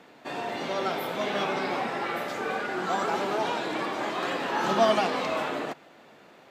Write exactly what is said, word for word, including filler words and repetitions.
了，